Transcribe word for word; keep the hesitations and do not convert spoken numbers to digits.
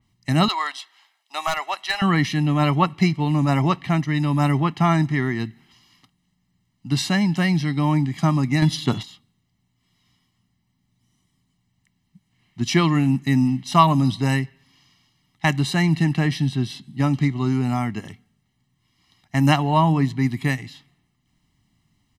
In other words, no matter what generation, no matter what people, no matter what country, no matter what time period, the same things are going to come against us. The children in Solomon's day had the same temptations as young people do in our day. And that will always be the case.